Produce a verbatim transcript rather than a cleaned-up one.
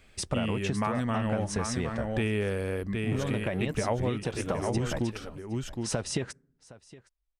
Пророчество о конце света. Уж наконец ветер стал стихать. Со всех